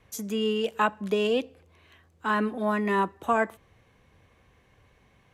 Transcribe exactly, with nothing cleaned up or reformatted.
The update. I'm on uh, part